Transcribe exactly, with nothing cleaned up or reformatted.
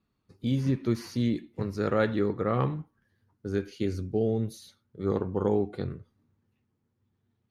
Easy to see on the radiogram that his bones were broken.